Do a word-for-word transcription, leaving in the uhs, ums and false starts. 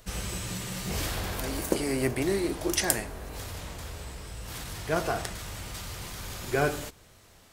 E, e bine? Cu ce are? Gata. Gata.